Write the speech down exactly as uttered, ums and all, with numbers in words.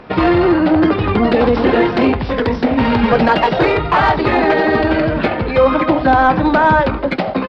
Baby, sugar sweet, sugar sweet, but not as sweet as you. You're a good out of mine.